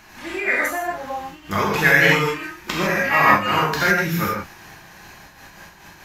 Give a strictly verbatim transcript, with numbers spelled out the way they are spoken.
Okay. Well, oh, no, thank you for